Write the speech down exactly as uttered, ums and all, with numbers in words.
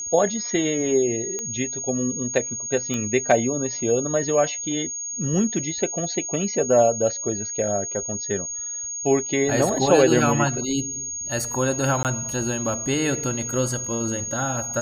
pode ser dito como um, um técnico que assim decaiu nesse ano, mas eu acho que muito disso é consequência da- das coisas que, a- que aconteceram. Porque A não é só o escolha do Éder Real Militão. Madrid, a escolha do Real Madrid trazer o Mbappé, o Toni Kroos se aposentar,